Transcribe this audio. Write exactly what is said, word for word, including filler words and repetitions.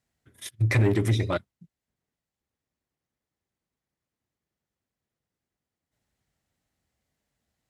可能就不喜欢。